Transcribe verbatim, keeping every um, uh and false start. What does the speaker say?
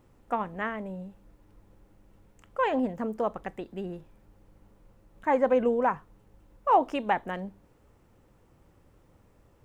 ก่อนหน้านี้ก็ยังเห็นทำตัวปกติดีใครจะไปรู้ล่ะว่าเอาคลิปแบบนั้น